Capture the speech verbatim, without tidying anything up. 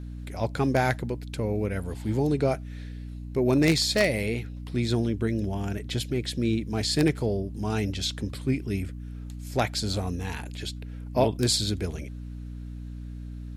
I'll come back about the toe, whatever. If we've only got, but when they say, please only bring one, it just makes me, my cynical mind just completely flexes on that. Just, oh, well, this is a billing.